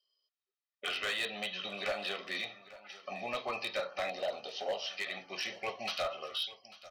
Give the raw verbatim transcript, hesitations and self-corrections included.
Es veia enmig d'un gran jardí amb una quantitat tan gran de flors que era impossible comptar-les.